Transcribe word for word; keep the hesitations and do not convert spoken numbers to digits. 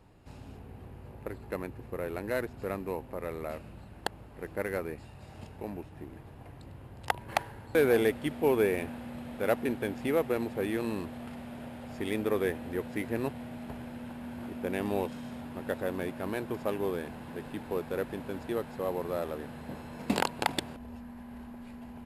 prácticamente fuera del hangar, esperando para la recarga de combustible. Del equipo de terapia intensiva vemos ahí un cilindro de, de oxígeno y tenemos una caja de medicamentos, algo de, de equipo de terapia intensiva que se va a abordar al avión.